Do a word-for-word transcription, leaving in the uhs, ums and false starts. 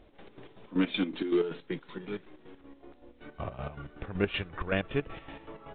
Permission to uh, speak freely? Um, permission granted.